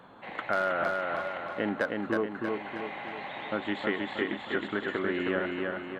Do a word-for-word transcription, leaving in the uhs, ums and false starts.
uh, in depth look, look, as you see, it's, it's just literally uh,